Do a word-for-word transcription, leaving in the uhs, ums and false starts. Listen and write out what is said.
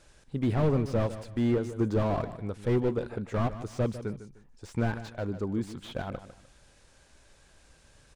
He beheld himself to be as the dog in the fable that had dropped the substance to snatch at a delusive shadow.